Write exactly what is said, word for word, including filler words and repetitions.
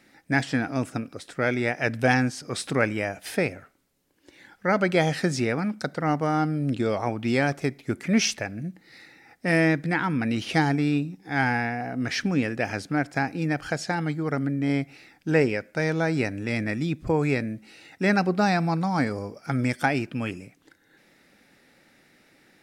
National Anthem Australia Advance Australia Fair. رابا جاها خزيوان قد رابا جو عوديات يو كنشتن بنعمني خالي مشمويل ده هزمرتا إينا بخسامة يورا مني لي الطيلة ين لينا ليبو ين لينا بضايا منايو أمي قايت مويلي